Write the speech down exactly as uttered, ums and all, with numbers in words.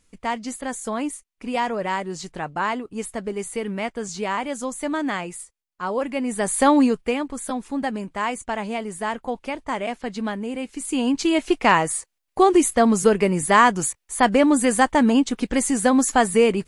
evitar distrações, criar horários de trabalho e estabelecer metas diárias ou semanais. A organização e o tempo são fundamentais para realizar qualquer tarefa de maneira eficiente e eficaz. Quando estamos organizados, sabemos exatamente o que precisamos fazer e